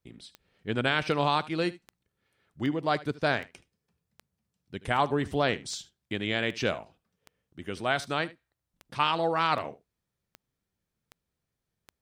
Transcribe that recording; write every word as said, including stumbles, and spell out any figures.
teams. In the National Hockey League, we would like to thank the Calgary Flames in the N H L because last night, Colorado